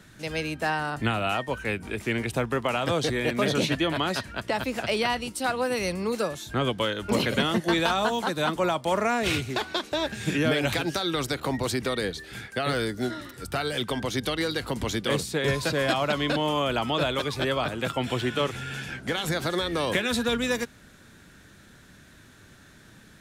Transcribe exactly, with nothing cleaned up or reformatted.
de Merita. Nada, pues que tienen que estar preparados y en esos sitios más. ¿Te has fijado? Ella ha dicho algo de desnudos. No, pues, pues que tengan cuidado, que te dan con la porra y... y Me verás. encantan los descompositores. Claro, está el compositor y el descompositor. Es, es eh, ahora mismo la moda, es lo que se lleva, el descompositor. Gracias, Fernando. Que no se te olvide que...